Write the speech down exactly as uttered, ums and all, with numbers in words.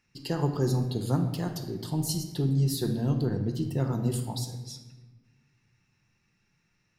K représente vingt-quatre des trente-six thoniers senneurs de la Méditerranée française.